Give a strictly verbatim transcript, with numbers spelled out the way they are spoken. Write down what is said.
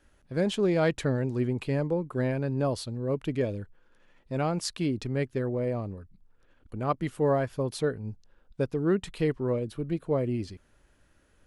Eventually I turned, leaving Campbell, Gran, and Nelson roped together and on ski to make their way onward, but not before I felt certain that the route to Cape Royds would be quite easy.